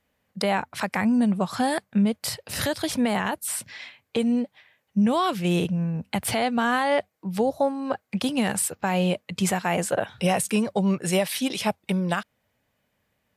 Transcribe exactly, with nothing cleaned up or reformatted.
der vergangenen Woche mit Friedrich Merz in Norwegen. Erzähl mal, worum ging es bei dieser Reise? Ja, es ging um sehr viel. Ich habe im Nach